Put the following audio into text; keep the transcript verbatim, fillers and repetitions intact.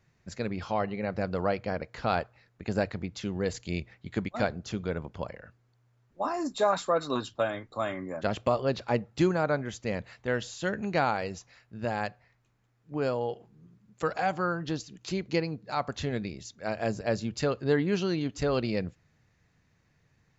It's going to be hard. You're going to have to have the right guy to cut because that could be too risky. You could be what? cutting too good of a player. Why is Josh Rutledge playing playing again? Josh Rutledge, I do not understand. There are certain guys that will forever just keep getting opportunities as as utility. They're usually utility and